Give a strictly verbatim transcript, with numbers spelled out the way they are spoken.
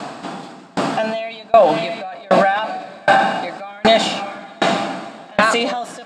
And there you go. You've got your wrap, your garnish, and see how simple.